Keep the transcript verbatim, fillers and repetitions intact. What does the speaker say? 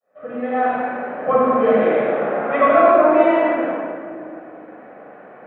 Primera posición. Recordamos también